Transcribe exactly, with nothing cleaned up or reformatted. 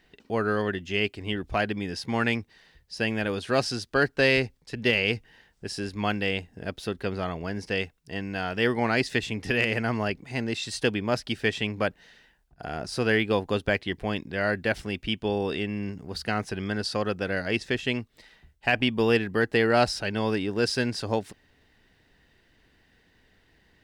order over to Jake, and he replied to me this morning saying that it was Russ's birthday today. This is Monday. The episode comes out on Wednesday, and uh, they were going ice fishing today, and I'm like, man, they should still be muskie fishing, but uh, so there you go. It goes back to your point. There are definitely people in Wisconsin and Minnesota that are ice fishing. Happy belated birthday, Russ. I know that you listen, so hopefully